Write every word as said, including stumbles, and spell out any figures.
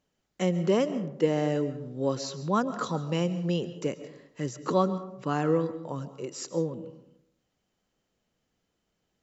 And then there was one comment made that has gone viral on its own.